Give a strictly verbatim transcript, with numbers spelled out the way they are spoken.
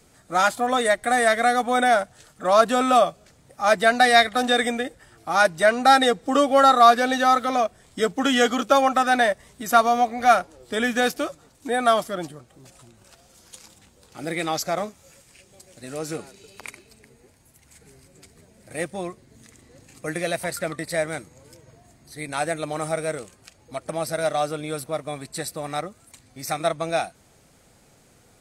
రాష్ట్రంలో ఎక్కడ ఎగరకపోయినా రాజోల్లో ఆ జెండా ఎగరటం జరిగింది. ఆ జెండాని ఎప్పుడూ కూడా రాజోల్ నియోజకవర్గంలో ఎప్పుడు ఎగురుతూ ఉంటుందనే ఈ సభాముఖంగా తెలియజేస్తూ నేను నమస్కరించుకుంటున్నాను. అందరికీ నమస్కారం. ఈరోజు రేపు political affairs committee chairman Shri Nadendla Manohar గారు మొట్టమొదటిసారిగా రాజోల్ నియోజకవర్గం విచ్చేస్తూ ఉన్నారు. ఈ సందర్భంగా